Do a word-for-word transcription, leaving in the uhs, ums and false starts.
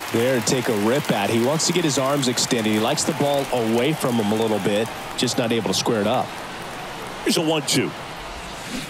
there to take a rip at. He wants to get his arms extended. He likes the ball away from him a little bit, just not able to square it up. Here's a one two.